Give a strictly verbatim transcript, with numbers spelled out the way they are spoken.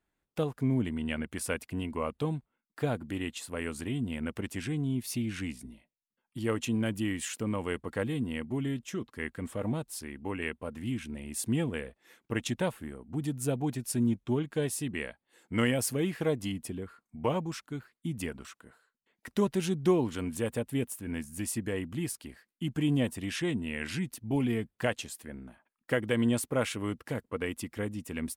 толкнули меня написать книгу о том, как беречь свое зрение на протяжении всей жизни. Я очень надеюсь, что новое поколение, более чуткое к информации, более подвижное и смелое, прочитав ее, будет заботиться не только о себе, но и о своих родителях, бабушках и дедушках. Кто-то же должен взять ответственность за себя и близких и принять решение жить более качественно. Когда меня спрашивают, как подойти к родителям с